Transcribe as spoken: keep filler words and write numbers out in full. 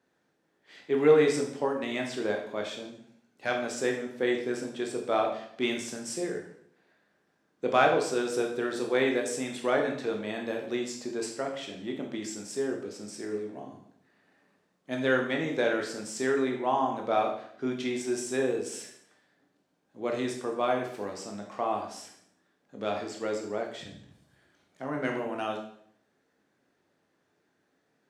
It really is important to answer that question. Having a saving faith isn't just about being sincere. The Bible says that there's a way that seems right unto a man that leads to destruction. You can be sincere, but sincerely wrong. And there are many that are sincerely wrong about who Jesus is, what he's provided for us on the cross, about his resurrection. I remember when I was